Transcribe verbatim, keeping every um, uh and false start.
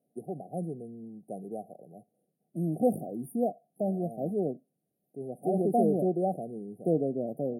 以后马上就能感觉变好了吗？嗯，会好一些，但是还是就是还是受周边环境影响。对对对对，